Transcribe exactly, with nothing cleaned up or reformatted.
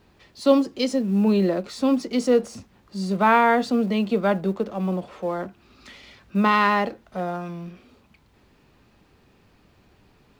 Soms is het moeilijk. Soms is het zwaar. Soms denk je, waar doe ik het allemaal nog voor? Maar um,